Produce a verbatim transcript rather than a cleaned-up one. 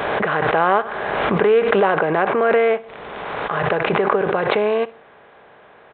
घाता break लागनात मरे. आतां कितें करपाचें?